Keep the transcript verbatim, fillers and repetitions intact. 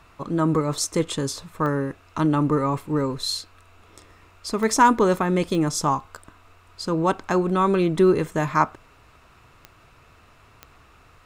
number of stitches for a number of rows. So for example, if I'm making a sock, so what I would normally do if the hap